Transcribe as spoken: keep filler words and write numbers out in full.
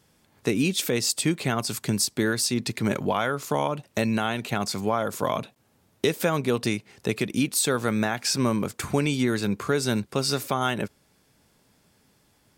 They each face two counts of conspiracy to commit wire fraud and nine counts of wire fraud. If found guilty, they could each serve a maximum of twenty years in prison plus a fine of